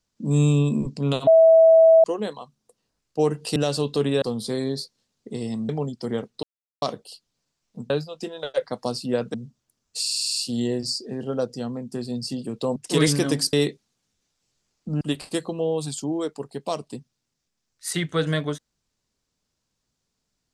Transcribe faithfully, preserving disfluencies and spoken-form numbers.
Mm, no hay problema, porque las autoridades entonces eh, de monitorear todo el parque. Entonces no tienen la capacidad de... Si es, es relativamente sencillo. Tom, Uy, ¿quieres que te no. explique explique cómo se sube, por qué parte? Sí, pues me gusta.